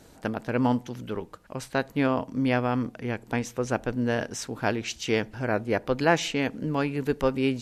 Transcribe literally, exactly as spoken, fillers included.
temat remontów dróg. Ostatnio miałam, jak Państwo zapewne słuchaliście Radia Podlasie, moich wypowiedzi,